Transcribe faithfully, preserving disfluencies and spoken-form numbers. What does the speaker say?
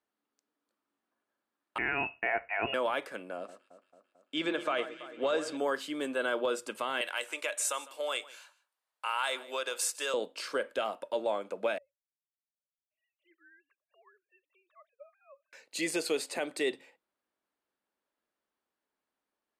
No, I couldn't have. Even if I was more human than I was divine, I think at some point I would have still tripped up along the way. Jesus was tempted